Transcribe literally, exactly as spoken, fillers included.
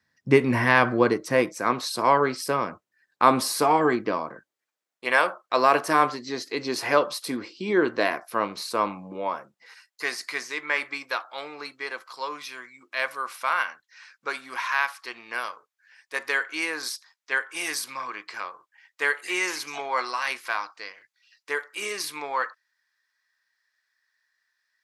didn't have what it takes. I'm sorry, son. I'm sorry, daughter. You know, a lot of times it just it just helps to hear that from someone, because because it may be the only bit of closure you ever find. But you have to know that there is there is more to go. There is more life out there. There is more